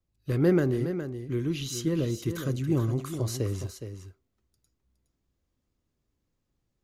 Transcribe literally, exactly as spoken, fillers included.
La même année, le logiciel a été traduit en langue française.